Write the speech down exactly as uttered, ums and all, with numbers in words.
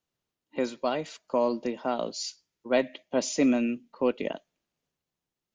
His wife called the house Red Persimmon Courtyard.